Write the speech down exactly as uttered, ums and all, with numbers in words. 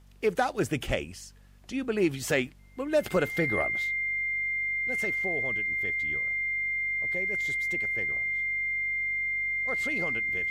If that was the case, do you believe you say, well, let's put a figure on it. Let's say four hundred fifty euro. Okay, let's just stick a figure on it. Or three hundred fifty.